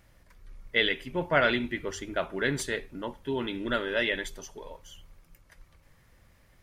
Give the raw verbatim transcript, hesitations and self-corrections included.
El equipo paralímpico singapurense no obtuvo ninguna medalla en estos Juegos.